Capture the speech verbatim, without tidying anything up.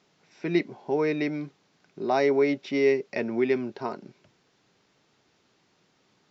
Philip Hoalim Lai Weijie and William Tan